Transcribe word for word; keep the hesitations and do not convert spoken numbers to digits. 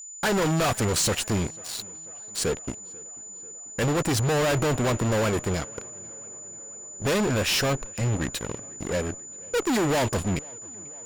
"I know nothing of such things," said he. "And what is more, I don't want to know anything about it." Then in a sharp, angry tone, he added, "What do you want of me?"